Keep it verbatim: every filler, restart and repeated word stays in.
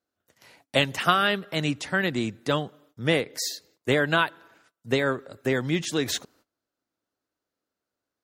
And time and eternity don't mix. They are not, they are, they are mutually exclusive.